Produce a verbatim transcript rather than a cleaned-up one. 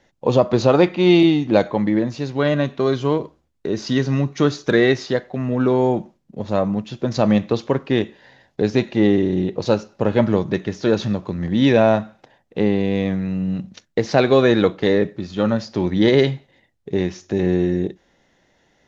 O sea, a pesar de que la convivencia es buena y todo eso, eh, sí es mucho estrés y acumulo, o sea, muchos pensamientos porque es de que, o sea, por ejemplo, de qué estoy haciendo con mi vida, em, es algo de lo que pues yo no estudié, este,